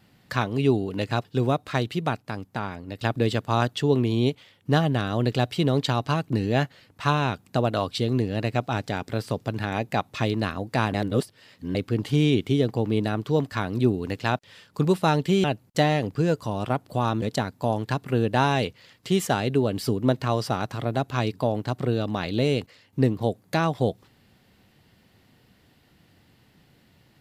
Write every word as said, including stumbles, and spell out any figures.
ขังอยู่นะครับหรือว่าภัยพิบัติต่างๆนะครับโดยเฉพาะช่วงนี้หน้าหนาวนะครับพี่น้องชาวภาคเหนือภาคตะวันออกเฉียงเหนือนะครับอาจจะประสบปัญหากับภัยหนาวกาแดนุสในพื้นที่ที่ยังคงมีน้ำท่วมขังอยู่นะครับคุณผู้ฟังที่แจ้งเพื่อขอรับความเหลือจากกองทัพเรือได้ที่สายด่วนศูนย์บรรเทาสาธารณภัยกองทัพเรือหมายเลขหนึ่งหกเก้าหก